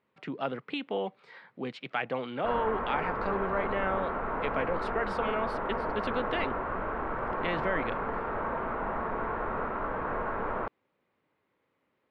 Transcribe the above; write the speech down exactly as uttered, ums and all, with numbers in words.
to other people, which if I don't know I have COVID right now, if I don't spread to someone else, it's it's a good thing. It is very good.